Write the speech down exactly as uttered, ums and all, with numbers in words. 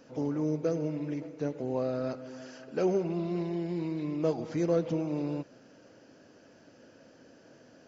قلوبهم للتقوى لهم مغفرة